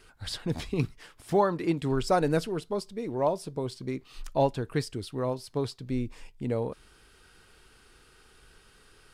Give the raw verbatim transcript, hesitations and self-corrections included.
are sort of being formed into her Son. And that's what we're supposed to be. We're all supposed to be alter Christus. We're all supposed to be, you know,